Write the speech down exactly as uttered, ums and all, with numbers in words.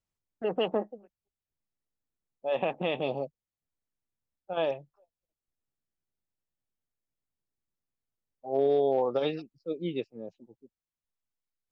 はい。はい。おー、大事、そう、いいですね、すごく。